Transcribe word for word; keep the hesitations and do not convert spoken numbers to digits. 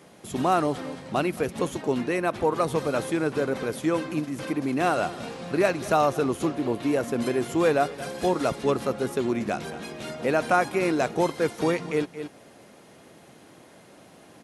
Humanos manifestó su condena por las operaciones de represión indiscriminada realizadas en los últimos días en Venezuela por las fuerzas de seguridad. El ataque en la corte fue el... el